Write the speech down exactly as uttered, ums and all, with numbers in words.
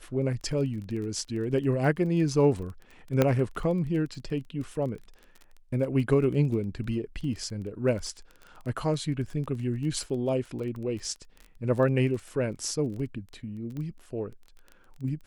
when I tell you, dearest dear, that your agony is over, and that I have come here to take you from it, and that we go to England to be at peace and at rest. I cause you to think of your useful life laid waste, and of our native France, so wicked to you. Weep for it. Weep